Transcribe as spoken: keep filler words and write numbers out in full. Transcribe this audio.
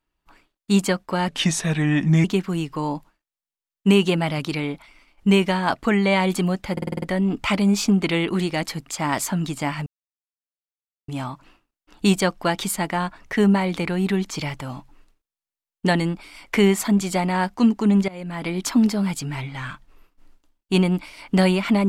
이적과 기사를 내게 보이고 내게 말하기를 내가 본래 알지 못하던 다른 신들을 우리가 조차 섬기자 하며 이적과 기사가 그 말대로 이룰지라도 너는 그 선지자나 꿈꾸는 자의 말을 청정하지 말라. 이는 너희 하나님